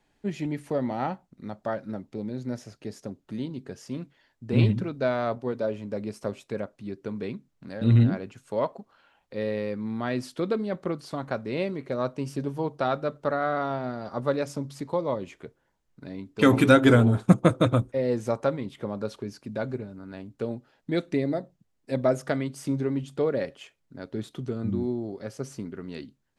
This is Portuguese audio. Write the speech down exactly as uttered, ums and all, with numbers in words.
de me formar, na, par- na- pelo menos nessa questão clínica, assim, Uhum, dentro da abordagem da Gestalt terapia também, né, minha uhum, área de foco, é, mas toda a minha produção acadêmica, ela tem sido voltada para avaliação psicológica, né, que é o então que eu dá grana. tô, é exatamente, que é uma das coisas que dá grana, né, então meu tema é basicamente síndrome de Tourette, né, eu tô estudando essa síndrome aí.